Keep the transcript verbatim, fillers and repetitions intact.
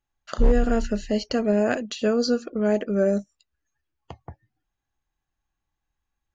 Früherer Verfechter war Joseph Wright Worth.